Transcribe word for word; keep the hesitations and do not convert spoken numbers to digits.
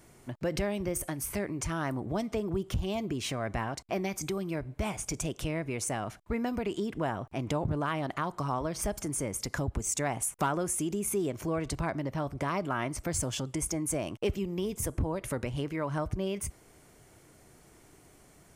But during this uncertain time, one thing we can be sure about, and that's doing your best to take care of yourself. Remember to eat well and don't rely on alcohol or substances to cope with stress. Follow C D C and Florida Department of Health guidelines for social distancing. If you need support for behavioral health needs,